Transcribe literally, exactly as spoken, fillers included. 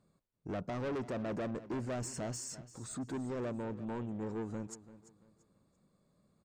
La parole est à Madame Eva Sas, pour soutenir l'amendement numéro vingt.